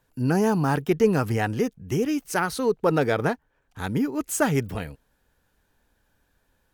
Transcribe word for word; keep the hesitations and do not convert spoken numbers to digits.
नयाँ मार्केटिङ अभियानले धेरै चासो उत्पन्न गर्दा हामी उत्साहित भयौँ।